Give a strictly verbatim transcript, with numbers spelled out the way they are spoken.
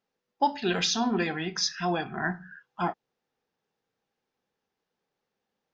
Popular song lyrics, however, are